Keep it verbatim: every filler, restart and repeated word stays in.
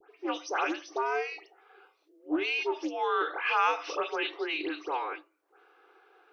you know, satisfied way before half of my plate is gone.